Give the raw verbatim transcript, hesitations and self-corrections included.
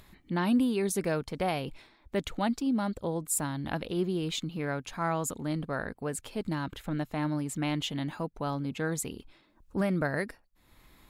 Ninety years ago today, the twenty-month-old son of aviation hero Charles Lindbergh was kidnapped from the family's mansion in Hopewell, New Jersey. Lindbergh,